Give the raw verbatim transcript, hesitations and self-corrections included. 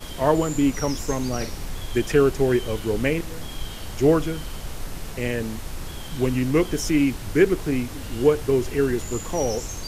R one B comes from like the territory of Romania, Georgia, and when you look to see biblically what those areas were called,